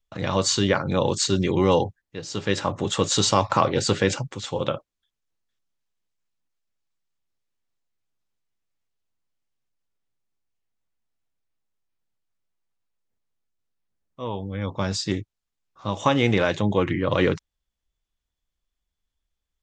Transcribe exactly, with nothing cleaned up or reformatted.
然后吃羊肉、吃牛肉也是非常不错，吃烧烤也是非常不错的。哦，没有关系，好，欢迎你来中国旅游，有